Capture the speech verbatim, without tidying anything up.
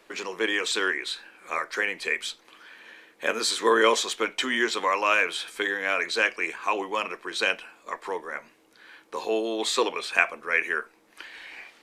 original video series, our training tapes. And this is where we also spent two years of our lives figuring out exactly how we wanted to present our program. The whole syllabus happened right here.